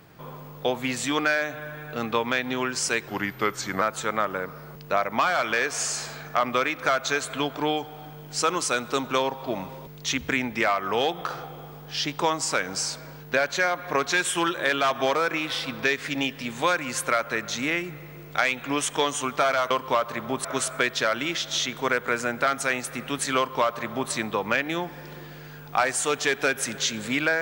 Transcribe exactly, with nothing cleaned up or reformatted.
o viziune în domeniul securității naționale. Dar mai ales am dorit ca acest lucru să nu se întâmple oricum, ci prin dialog și consens. De aceea, procesul elaborării și definitivării strategiei a inclus consultarea lor cu atribuții cu specialiști și cu reprezentanța instituțiilor cu atribuții în domeniu, ai societății civile,